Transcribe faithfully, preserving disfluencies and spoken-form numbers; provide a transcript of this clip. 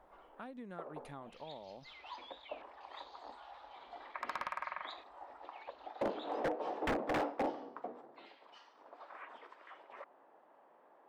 I do not recount all.